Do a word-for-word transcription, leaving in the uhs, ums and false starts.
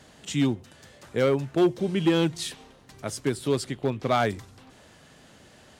tio. É um pouco humilhante as pessoas que contraem